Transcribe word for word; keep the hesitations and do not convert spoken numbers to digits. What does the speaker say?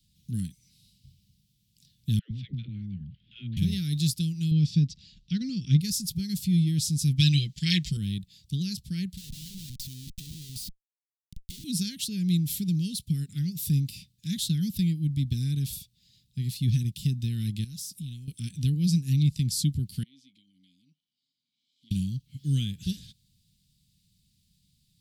Right. Yeah, I don't think that either. Okay. But yeah, I just don't know if it's... I don't know. I guess it's been a few years since I've been to a Pride Parade. The last Pride Parade I went to, it was... It was actually, I mean, for the most part, I don't think... Actually, I don't think it would be bad if... Like, if you had a kid there, I guess. You know, I, there wasn't anything super crazy going on. You know? Right. But,